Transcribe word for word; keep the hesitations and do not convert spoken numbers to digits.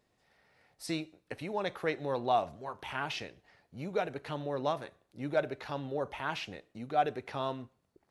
See, if you want to create more love, more passion, you got to become more loving. You got to become more passionate. You got to become